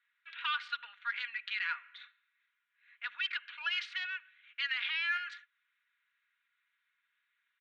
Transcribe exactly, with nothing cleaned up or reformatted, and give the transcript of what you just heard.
Impossible for him to get out. If we could place him in the hands